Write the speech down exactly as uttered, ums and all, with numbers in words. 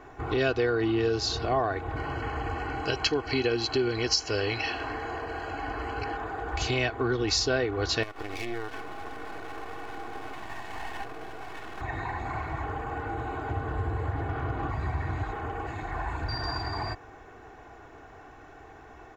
Yeah, there he is. All right. That torpedo's doing its thing. Can't really say what's happening here.